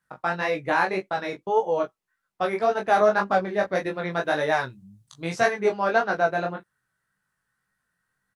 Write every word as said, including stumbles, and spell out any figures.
panay galit, panay puot, pag ikaw nagkaroon ng pamilya, pwede mo rin madala yan. Minsan hindi mo alam, nadadala mo